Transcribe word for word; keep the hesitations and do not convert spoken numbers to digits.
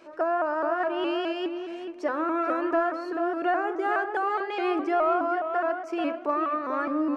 करी चांद सूरज तने जोत छिपाई।